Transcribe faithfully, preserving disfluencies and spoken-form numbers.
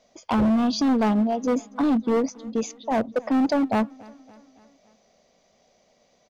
Animation languages are used to describe the content of